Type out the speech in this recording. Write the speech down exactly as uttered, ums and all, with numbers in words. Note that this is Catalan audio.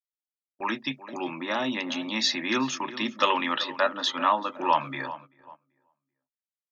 Polític colombià i enginyer civil sortit de la Universitat Nacional de Colòmbia.